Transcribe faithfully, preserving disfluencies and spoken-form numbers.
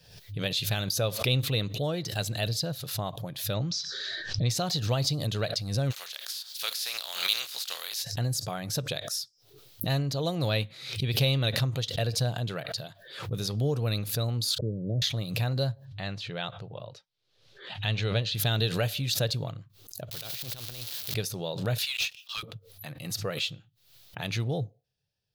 He eventually found himself gainfully employed as an editor for Farpoint Films, and he started writing and directing his own projects, focusing on meaningful stories and inspiring subjects. And along the way, he became an accomplished editor and director, with his award-winning films screening nationally in Canada and throughout the world. Andrew eventually founded Refuge thirty-one, a production company that gives the world refuge, hope, and inspiration. Andrew Wall.